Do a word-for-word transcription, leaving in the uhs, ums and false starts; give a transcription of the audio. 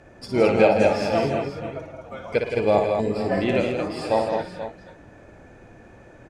Rue Albert Mercier, quatre-vingt-onze mille cent